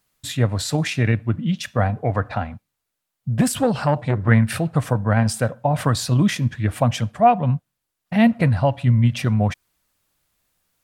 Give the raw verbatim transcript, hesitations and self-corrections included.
you have associated with each brand over time. This will help your brain filter for brands that offer a solution to your functional problem and can help you meet your emotional